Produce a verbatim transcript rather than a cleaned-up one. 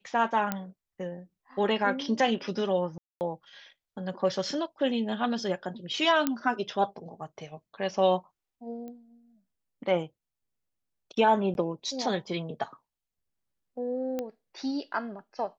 백사장 그 모래가 음. 굉장히 부드러워서 저는 거기서 스노클링을 하면서 약간 좀 휴양하기 좋았던 것 같아요. 그래서 오. 네. 디아니도 우와. 추천을 드립니다. 오, 디안 맞죠?